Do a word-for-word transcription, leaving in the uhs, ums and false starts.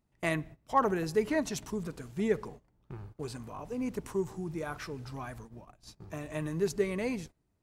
And part of it is they can't just prove that the vehicle mm. was involved. They need to prove who the actual driver was. Mm. And, and in this day and age,